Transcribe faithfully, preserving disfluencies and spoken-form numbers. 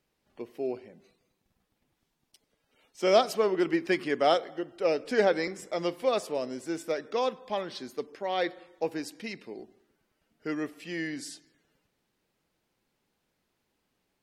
before him. So that's what we're going to be thinking about. Uh, two headings, and the first one is this, that God punishes the pride of his people who refuse